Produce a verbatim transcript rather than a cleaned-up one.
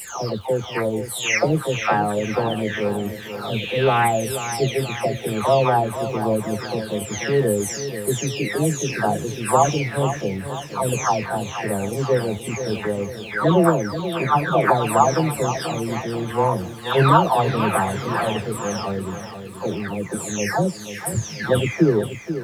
in the first place, innocent trial and damages of A I is intersecting with all lives with the road with different computers. This is the innocent about this is Robin Hilton on the podcast today. Let me go to a few takeaways. Number one, we talk about why Robin thinks all you do is wrong. We're not arguing about the artificial intelligence that we might be in the book. Number two,